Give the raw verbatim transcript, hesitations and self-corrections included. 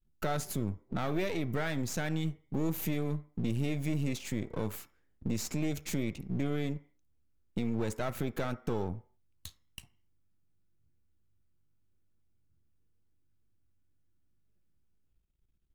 Castle na where Ibrahim Sani go feel the heavy history of the slave trade during im West African tour.